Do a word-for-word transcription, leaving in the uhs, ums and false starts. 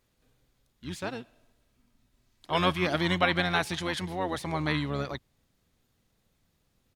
You said it. I don't know if you have anybody been in that situation before where someone maybe you were like